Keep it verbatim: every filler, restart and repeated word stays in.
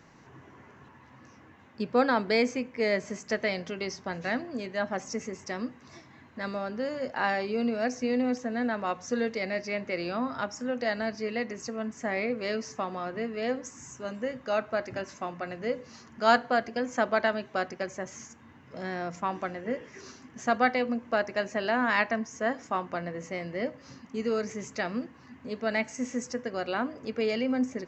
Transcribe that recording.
இப்போ நான் பேசிக் சிஸ்டத்தை இன்ட்ரடியூஸ் பண்ணுறேன். இதுதான் ஃபஸ்ட்டு சிஸ்டம். நம்ம வந்து யூனிவர்ஸ் யூனிவர்ஸ்னால் நம்ம அப்சல்யூட் எனர்ஜின்னு தெரியும். அப்சல்யூட் எனர்ஜியில் டிஸ்டர்பன்ஸ் ஆகி வேவ்ஸ் ஃபார்ம் ஆகுது. வேவ்ஸ் வந்து காட் பார்ட்டிகல்ஸ் ஃபார்ம் பண்ணுது. காட் பார்ட்டிகல்ஸ் சபாட்டாமிக் பார்ட்டிகல்ஸை ஃபார்ம் பண்ணுது. சபாட்டாமிக் பார்ட்டிகல்ஸ் எல்லாம் ஆட்டம்ஸை ஃபார்ம் பண்ணுது சேர்ந்து. இது ஒரு சிஸ்டம். இப்போ நெக்ஸ்ட் சிஸ்டத்துக்கு வரலாம். இப்போ எலிமெண்ட்ஸ் இருக்குது.